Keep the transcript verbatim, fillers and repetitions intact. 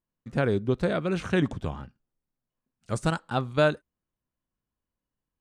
تره. دوتای اولش خیلی کوتاهن. داستان اول